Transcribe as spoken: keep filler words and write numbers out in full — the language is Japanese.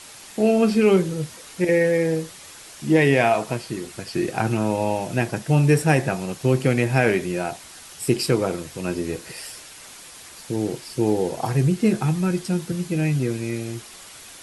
面白いです。へえ。いやいや、おかしい、おかしい。あのーなんか飛んで埼玉の東京に入るには関所があるのと同じで。そうそう。あれ見て、あんまりちゃんと見てないんだよね。